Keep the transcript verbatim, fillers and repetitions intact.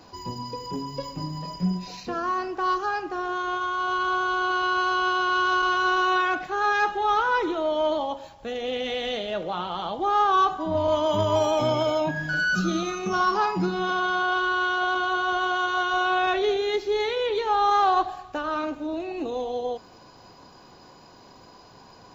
山丹丹开花哟，北娃娃红，青兰歌一心哟，当红哦。